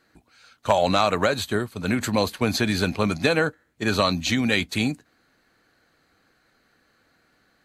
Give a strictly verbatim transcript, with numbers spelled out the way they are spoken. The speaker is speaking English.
Call now to register for the Nutrimost Twin Cities and Plymouth dinner. It is on June eighteenth.